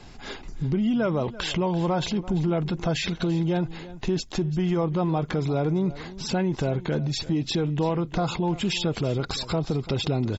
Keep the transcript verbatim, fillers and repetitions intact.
bir yil avval qishloq vrachlik punktlarida tashkil qilingan tez tibbiy yordam markazlarining sanitarka, dispetcher, dori taxlovchi shtatlari qisqartirib tashlandi.